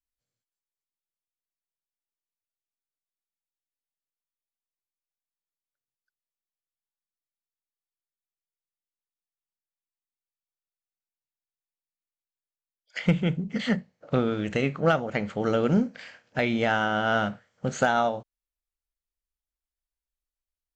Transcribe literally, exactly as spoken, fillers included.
Ừ, thế cũng là một thành phố lớn. Ây da, không sao.